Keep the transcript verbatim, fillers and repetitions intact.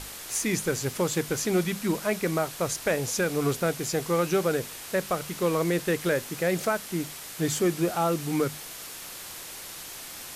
Sisters, forse persino di più. Anche Martha Spencer, nonostante sia ancora giovane, è particolarmente eclettica. Infatti nei suoi due album